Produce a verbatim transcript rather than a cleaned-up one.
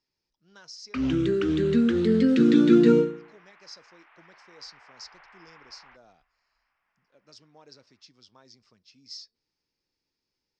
Nasceu. Como é que essa foi, como é que foi essa infância? O que é que tu lembra assim da, das memórias afetivas mais infantis?